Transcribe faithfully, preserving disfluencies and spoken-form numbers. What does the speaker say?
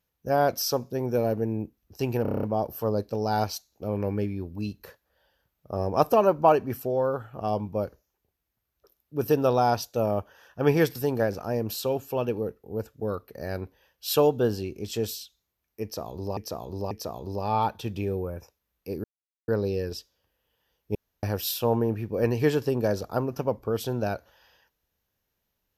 That's something that I've been thinking about for like the last, I don't know, maybe a week. Um, I thought about it before, um, but within the last, uh, I mean, here's the thing, guys. I am so flooded with, with work and so busy. It's just, it's a lot, it's a lot, it's a lot to deal with. It really is. You know, I have so many people. And here's the thing, guys. I'm the type of person that